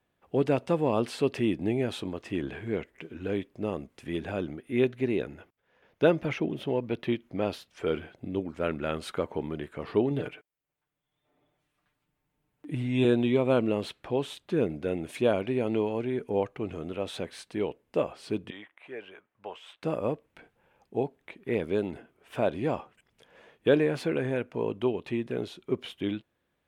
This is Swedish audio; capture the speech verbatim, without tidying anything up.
Och detta var alltså tidningar som har tillhört löjtnant Wilhelm Edgren, den person som har betytt mest för nordvärmländska kommunikationer. I Nya Värmlandsposten den fjärde januari artonhundrasextioåtta så dyker Båstad upp och även Färja. Jag läser det här på dåtidens uppstylt.